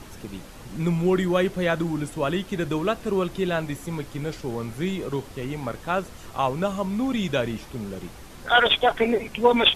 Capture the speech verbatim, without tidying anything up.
نوموړي وایي په یادو ولسوالۍ کې د دولت تر ولکې لاندې سیمه کې نه ښوونځی، روغتیایي مرکز او نه هم نورې ادارې شتون لري.